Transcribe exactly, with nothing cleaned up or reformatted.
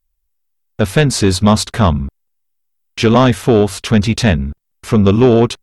Offences must come. July fourth twenty ten. From the Lord,